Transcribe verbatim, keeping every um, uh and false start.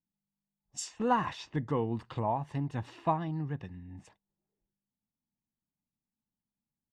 Slash the gold cloth into fine ribbons.